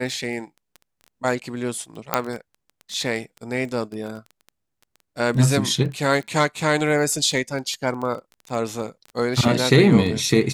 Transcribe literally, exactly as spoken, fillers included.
Ve şeyin belki biliyorsundur. Abi şey neydi adı ya? Ee, Nasıl bir bizim şey? Ke- Ke- Keanu Reeves'in şeytan çıkarma tarzı öyle Ha şeyler de şey iyi mi? oluyor. Şey